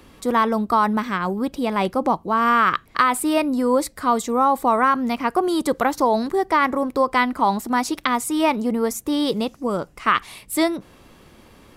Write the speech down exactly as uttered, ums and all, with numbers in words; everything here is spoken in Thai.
จุฬาลงกรณ์มหาวิทยาลัยก็บอกว่า อาเซียน Youth Cultural Forum นะคะก็มีจุดประสงค์เพื่อการรวมตัวกันของสมาชิกอาเซียน University Network ค่ะซึ่ง